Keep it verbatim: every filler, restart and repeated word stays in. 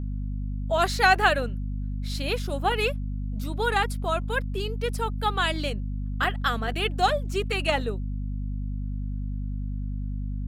অসাধারণ! শেষ ওভারে যুবরাজ পরপর তিনটে ছক্কা মারলেন আর আমাদের দল জিতে গেল।